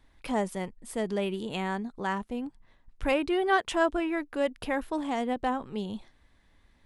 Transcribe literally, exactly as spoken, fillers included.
"Cousin," said Lady Anne, laughing, "pray do not trouble your good careful head about me."